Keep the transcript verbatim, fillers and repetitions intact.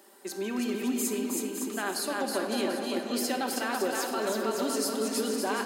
dois mil e vinte e cinco, na sua companhia, Luciana Fraguas, falando dos estúdios da